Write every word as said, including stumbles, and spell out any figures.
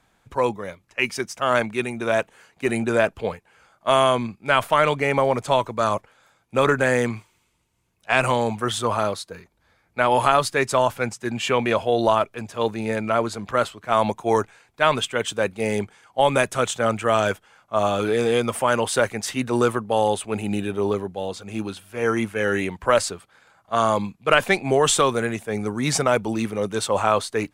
program. Takes its time getting to that getting to that point. Um, now, final game I want to talk about, Notre Dame at home versus Ohio State. Now, Ohio State's offense didn't show me a whole lot until the end. I was impressed with Kyle McCord down the stretch of that game on that touchdown drive. Uh, in, in the final seconds, he delivered balls when he needed to deliver balls, and he was very, very impressive. Um, but I think more so than anything, the reason I believe in this Ohio State